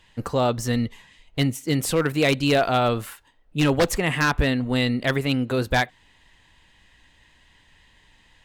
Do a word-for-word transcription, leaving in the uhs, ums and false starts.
clubs and and and sort of the idea of, you know, what's going to happen when everything goes back